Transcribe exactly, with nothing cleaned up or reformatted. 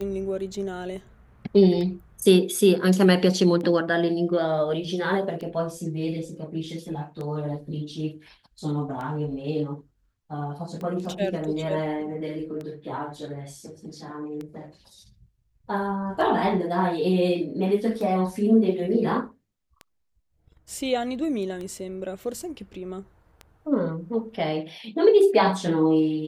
in lingua originale. Mm, sì, sì, anche a me piace molto guardarle in lingua originale perché poi si vede, si capisce se l'attore e le attrici sono bravi o meno. Uh, faccio un po' di fatica a Certo, certo. vedere, vederli col doppiaggio adesso, sinceramente. Uh, però bello, dai, e mi hai detto che è un film del duemila? Sì, anni duemila mi sembra, forse anche prima. Ah, ok, non mi dispiacciono